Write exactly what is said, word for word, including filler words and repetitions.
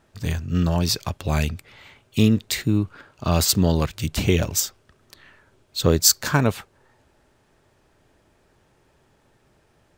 the noise applying into uh, smaller details. So it's kind of